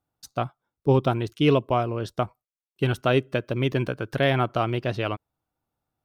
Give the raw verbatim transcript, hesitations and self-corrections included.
puhutaan niistä kilpailuista, kiinnostaa itse, että miten tätä treenataan, mikä siellä on